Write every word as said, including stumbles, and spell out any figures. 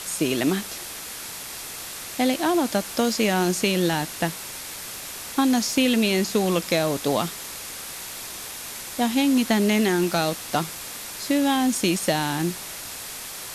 silmät. Eli aloita tosiaan sillä, että anna silmien sulkeutua ja hengitä nenän kautta syvään sisään